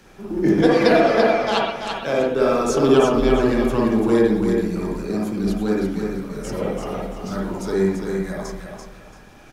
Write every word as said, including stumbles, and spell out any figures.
And uh, some of y'all remember him from the wedding video, the infamous wedding video. That's what I'm not going to say anything else.